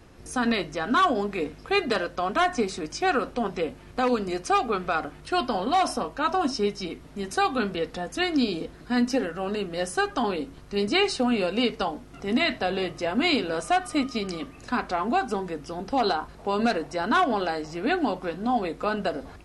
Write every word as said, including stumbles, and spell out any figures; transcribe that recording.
Sane Jana Wonge, Crader Donda Jeshu Chero Donde, Dao Ni Tsogumbar, Chodon Loso, Gadon Sheji, Ni Tsogumbi, Tazuni, Hanchir Roni Mesa Dongui, Dunje Shon Yo Li Dong, Dene Dale Jame, La Satsini, Katangwa Zongi Zontola, Pomer Jana Wonla, Jiwing Ogre, Nonwe Gondar.